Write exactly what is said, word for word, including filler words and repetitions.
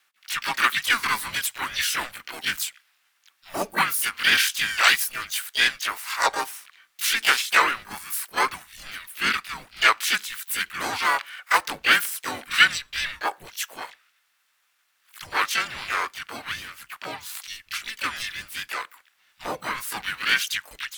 Czy potraficie zrozumieć poniższą wypowiedź? Mogłem se wreszcie jajsnąć wnięcia w chabaw, przyjaśniałem go ze składu winiem wyrdył naprzeciw cyglarza, a to bez to, że mi bimba uciekła. W tłumaczeniu na typowy język polski brzmi to mniej więcej tak. Mogłem sobie wreszcie kupić